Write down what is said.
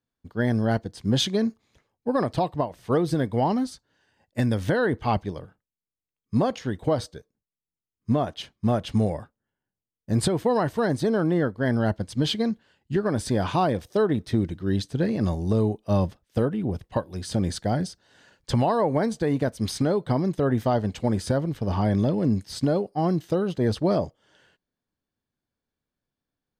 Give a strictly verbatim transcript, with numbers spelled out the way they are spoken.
Grand Rapids, Michigan. We're going to talk about frozen iguanas and the very popular, much requested, much, much more. And so for my friends in or near Grand Rapids, Michigan, you're going to see a high of thirty-two degrees today and a low of thirty with partly sunny skies. Tomorrow, Wednesday, you got some snow coming, thirty-five and twenty-seven for the high and low, and snow on Thursday as well.